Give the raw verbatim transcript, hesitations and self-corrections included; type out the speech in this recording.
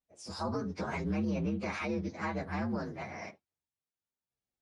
صحابك بتوع ألمانيا إن أنت حابب القعدة معاهم ولا